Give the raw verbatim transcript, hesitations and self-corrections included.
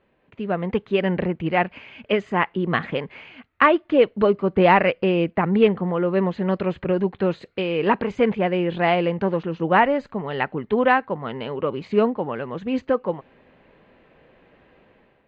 efectivamente quieren retirar esa imagen. Hay que boicotear eh, también, como lo vemos en otros productos, eh, la presencia de Israel en todos los lugares, como en la cultura, como en Eurovisión, como lo hemos visto, como